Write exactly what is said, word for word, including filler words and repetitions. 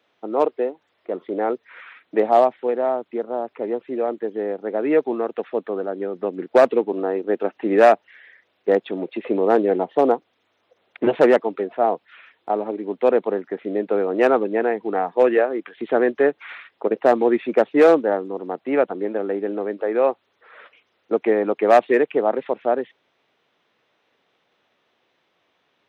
al norte, que al final dejaba fuera tierras que habían sido antes de regadío, con una ortofoto del año dos mil cuatro, con una retroactividad que ha hecho muchísimo daño en la zona. No se había compensado a los agricultores por el crecimiento de Doñana. Doñana es una joya y precisamente con esta modificación de la normativa, también de la ley del noventa y dos, lo que lo que va a hacer es que va a reforzar ese